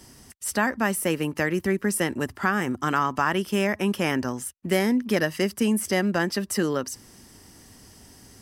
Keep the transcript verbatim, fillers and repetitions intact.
Start by saving thirty-three percent with Prime on all body care and candles. Then get a fifteen stem bunch of tulips